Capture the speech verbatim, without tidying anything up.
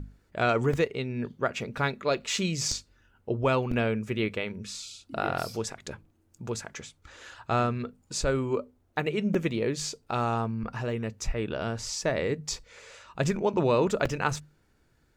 Uh, Rivet in Ratchet and Clank. Like, she's a well-known video games uh, yes. voice actor, voice actress. Um, so, and in the videos, um, Helena Taylor said, "I didn't want the world. I didn't ask